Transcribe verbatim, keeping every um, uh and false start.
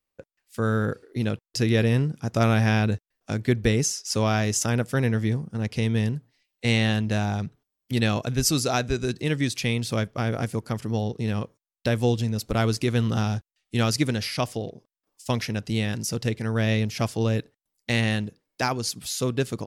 for, you know, to get in. I thought I had a good base. So I signed up for an interview and I came in and, um, you know, this was, uh, the, the interviews changed. So I, I, I feel comfortable, you know, divulging this, but I was given, uh, you know, I was given a shuffle function at the end. So take an array and shuffle it. And that was so difficult